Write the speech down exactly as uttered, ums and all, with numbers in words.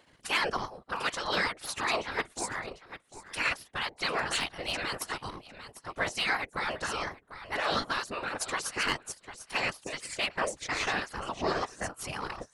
Candle, on which a large stranger had formed, cast but a dimmer light in the immense hole. The brazier had grown dull, and all those monstrous heads cast misshapen shadows on the walls and ceiling.